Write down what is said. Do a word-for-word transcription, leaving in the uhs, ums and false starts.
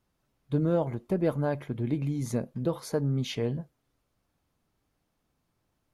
Demeure le tabernacle de l'église d'Orsanmichele.